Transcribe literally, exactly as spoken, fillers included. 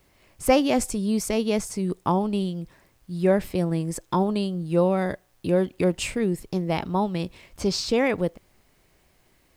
Say yes to you. Say yes to owning your feelings, owning your your your truth in that moment, to share it with them.